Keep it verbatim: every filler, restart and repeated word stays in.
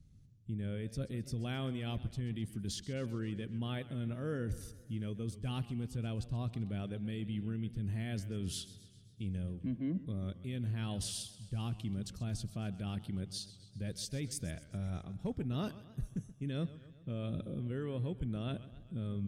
You know, it's a, it's allowing the opportunity for discovery that might unearth, you know, those documents that I was talking about, that maybe Remington has those, you know, mm-hmm. uh, in-house documents, classified documents that states that. Uh, I'm hoping not, you know, uh, I'm very well hoping not. Um,